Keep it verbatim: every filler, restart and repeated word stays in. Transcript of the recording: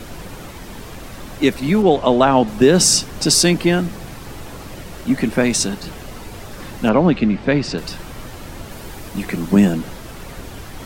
If you will allow this to sink in, you can face it. Not only can you face it, you can win.